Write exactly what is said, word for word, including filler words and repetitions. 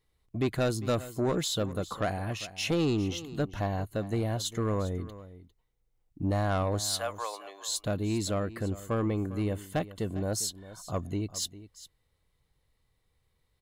because the force of the crash changed the path of the asteroid. Now, several new studies are confirming the effectiveness of the experiment.